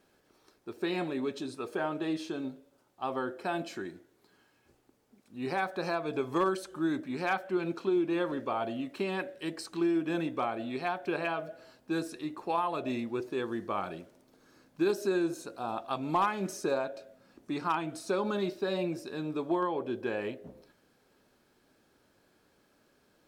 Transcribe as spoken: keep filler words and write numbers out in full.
The family, which is the foundation of our country. You have to have a diverse group. You have to include everybody. You can't exclude anybody. You have to have this equality with everybody. This is uh, a mindset behind so many things in the world today.